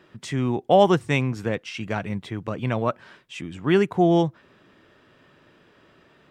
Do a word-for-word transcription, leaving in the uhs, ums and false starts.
to all the things that she got into. But you know what? She was really cool.